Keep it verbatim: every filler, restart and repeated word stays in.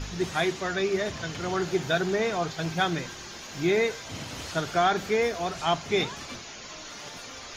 दिखाई पड़ रही है संक्रमण की दर में और संख्या में, ये सरकार के और आपके